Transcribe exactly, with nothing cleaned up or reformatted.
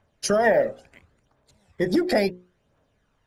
Trash. If you can't